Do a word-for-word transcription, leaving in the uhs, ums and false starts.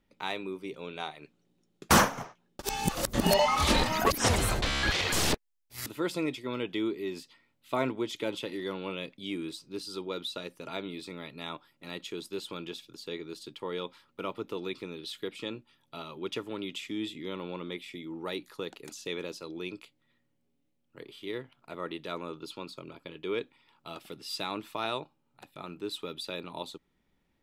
iMovie oh nine. The first thing that you're going to do is find which gunshot you're going to want to use. This is a website that I'm using right now, and I chose this one just for the sake of this tutorial, but I'll put the link in the description. Uh, whichever one you choose, you're going to want to make sure you right click and save it as a link right here. I've already downloaded this one, so I'm not going to do it. Uh, for the sound file, I found this website, and also